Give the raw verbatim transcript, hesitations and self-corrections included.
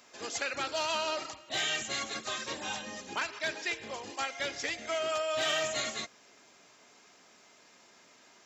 Conservador. Ese es el concejal. Marca el cinco, marca el cinco.